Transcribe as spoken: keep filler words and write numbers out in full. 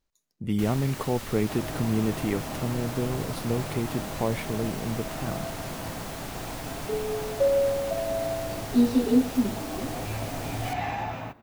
The unincorporated community of Tunnelville is located partially in the town. 이십일 층